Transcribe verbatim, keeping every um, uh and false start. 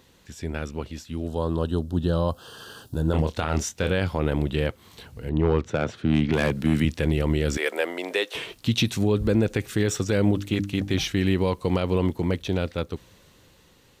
színházba, hisz jóval nagyobb ugye a, nem, nem a tánctere, hanem ugye olyan nyolcszáz főig lehet bővíteni, ami azért nem mindegy. Kicsit volt bennetek félsz az elmúlt két-két és fél év alkalmával, amikor megcsináltátok?